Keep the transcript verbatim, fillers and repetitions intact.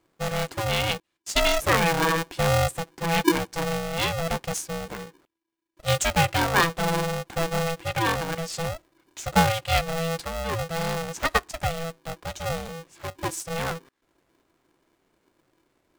통해 시민사회와 비영리섹터의 발전을 노력했습니다. 이주배가 와도 돌봄이 필요한 어르신, 주거위기에 놓인 청년과 사각지대 이웃도 꾸준히 살폈으며